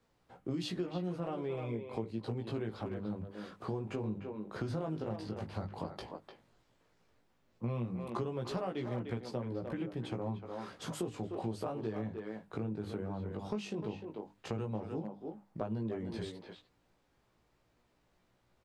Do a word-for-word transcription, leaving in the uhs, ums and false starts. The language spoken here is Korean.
의식을 하는 사람이 거기 도미토리에 가면은 그건 좀 그 사람들한테도 불편할 것 같아. 음, 그러면 차라리 그냥 베트남이나 필리핀처럼 숙소 좋고 싼데 그런 데서 여행하는 게 훨씬 더 저렴하고 맞는 여행이 될 수 있어.